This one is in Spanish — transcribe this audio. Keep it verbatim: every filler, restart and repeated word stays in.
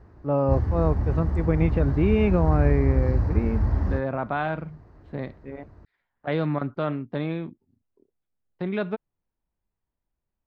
Los juegos que son tipo Initial D, como de Grid. De derrapar, sí. Sí. Hay un montón. Tenéis los dos.